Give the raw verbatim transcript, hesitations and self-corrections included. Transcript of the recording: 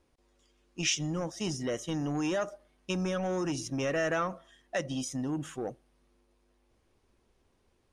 Icennu tizlatin n wiyaḍ imi ur yezmir ara ad d-yesnulfu.